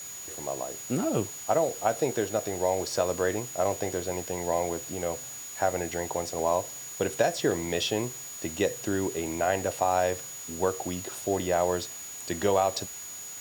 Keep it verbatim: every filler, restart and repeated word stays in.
for my life. No. I don't, I think there's nothing wrong with celebrating. I don't think there's anything wrong with, you know, having a drink once in a while. But if that's your mission, to get through a nine to five work week, forty hours, to go out to